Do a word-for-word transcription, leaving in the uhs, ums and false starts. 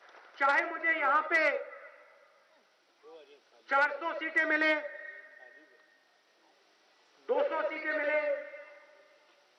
चाहे मुझे यहाँ पे चार सौ सीटें मिले, दो सौ सीटें मिले,